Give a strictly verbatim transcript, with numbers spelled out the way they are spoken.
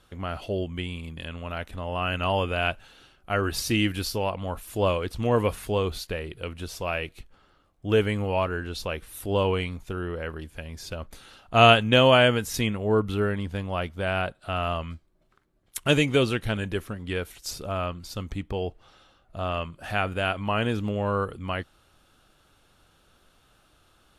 my whole being. And when I can align all of that, I receive just a lot more flow. It's more of a flow state of just like living water, just like flowing through everything. So, uh, no, I haven't seen orbs or anything like that. Um, I think those are kind of different gifts. Um, some people, um, have that. Mine is more my,